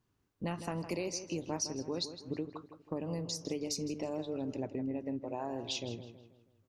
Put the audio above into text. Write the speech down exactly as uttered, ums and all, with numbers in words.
Nathan Kress y Russell Westbrook fueron estrellas invitadas durante la primera temporada del show.